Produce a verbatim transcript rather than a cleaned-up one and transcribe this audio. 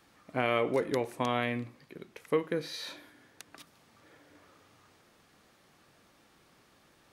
uh, what you'll find, get it to focus.